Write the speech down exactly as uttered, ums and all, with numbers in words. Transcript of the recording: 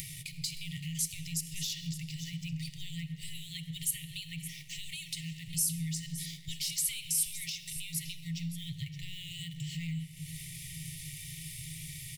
continue to ask you these questions because I think people are like, oh, like, what does that mean? Like, how do you tap into source? And when she's saying source, you can use any word you want, like God, higher.